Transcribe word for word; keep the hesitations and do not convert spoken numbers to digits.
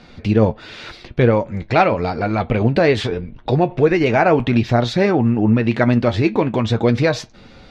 tiró. Pero, claro, la, la, la pregunta es, ¿cómo puede llegar a utilizarse un, un medicamento así con consecuencias